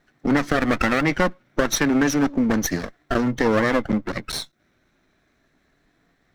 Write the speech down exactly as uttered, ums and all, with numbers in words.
Una forma canònica pot ser només una convenció, a un teorema complex.